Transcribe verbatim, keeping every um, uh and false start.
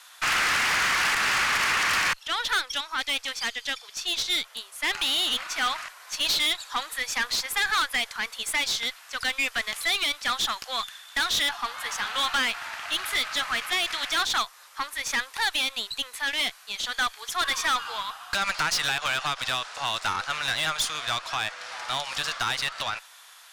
中场中华队就挟着这股气势，以三比一赢球。其实洪子祥十三号在团体赛时就跟日本的森原交手过，当时洪子祥落败，因此这回再度交手。洪子祥特别拟定策略，也收到不错的效果。跟他们打起来回的话比较不好打，他们俩因为他们速度比较快，然后我们就是打一些短。